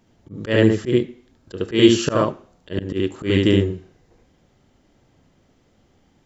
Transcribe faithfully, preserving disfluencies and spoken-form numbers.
Benefit, The Face Shop and Dequadin.